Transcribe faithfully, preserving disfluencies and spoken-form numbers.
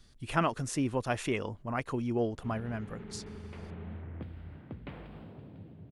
You cannot conceive what I feel when I call you all to my remembrance.